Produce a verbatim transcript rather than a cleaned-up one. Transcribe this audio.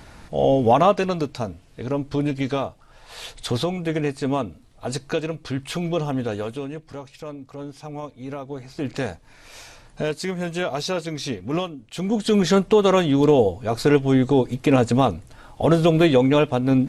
어, 완화되는 듯한 그런 분위기가 조성되긴 했지만 아직까지는 불충분합니다. 여전히 불확실한 그런 상황이라고 했을 때 에, 지금 현재 아시아 증시, 물론 중국 증시는 또 다른 이유로 약세를 보이고 있긴 하지만 어느 정도의 영향을 받는